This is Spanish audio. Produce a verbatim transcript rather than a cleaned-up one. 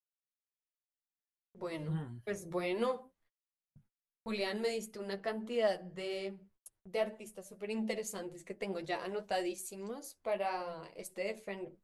Bueno, Mm. pues bueno, Julián, me diste una cantidad de, de artistas súper interesantes que tengo ya anotadísimos para este de Fen-